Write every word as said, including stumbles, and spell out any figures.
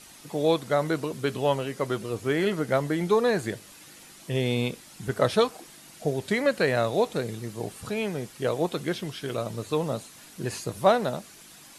קורות גם בדרום אמריקה בברזיל וגם באינדונזיה. וכאשר קורטים את היערות האלה והופכים את יערות הגשם של האמזונס לסוואנה,